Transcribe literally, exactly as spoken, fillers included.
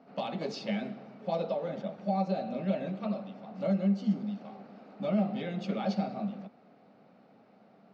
把这个钱花在刀刃上，花在能让人看到的地方，能让人记住的地方，能让别人去来香港的地方。